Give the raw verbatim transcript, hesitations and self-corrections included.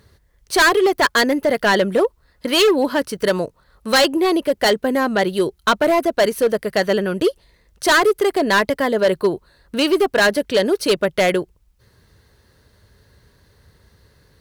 చారులత అనంతర కాలంలో, రే ఊహాచిత్రము, వైజ్ఞానిక కల్పన మరియు అపరాధ పరిశోధక కథల నుండి చారిత్రక నాటకాల వరకు వివిధ ప్రాజెక్టులను చేపట్టాడు.